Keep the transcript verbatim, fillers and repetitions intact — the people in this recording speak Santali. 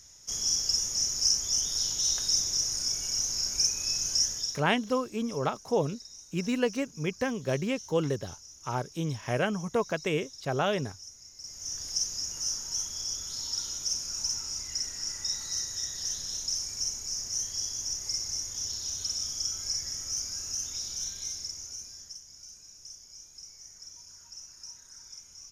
ᱠᱞᱟᱭᱮᱱᱴ ᱫᱚ ᱤᱧ ᱚᱲᱟᱜ ᱠᱷᱚᱱ ᱤᱫᱤ ᱞᱟᱹᱜᱤᱫ ᱢᱤᱫᱴᱟᱝ ᱜᱟᱹᱰᱤᱭ ᱠᱳᱞ ᱞᱮᱫᱟ ᱟᱨ ᱤᱧ ᱦᱚᱭᱨᱟᱱ ᱦᱚᱴᱚ ᱠᱟᱛᱮᱭ ᱪᱟᱞᱟᱣ ᱮᱱᱟ ᱾